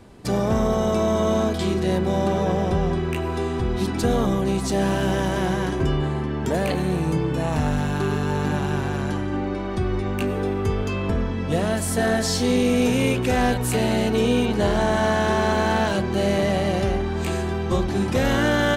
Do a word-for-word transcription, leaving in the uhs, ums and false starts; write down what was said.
時でも一人じゃないんだ。優しい風になって僕が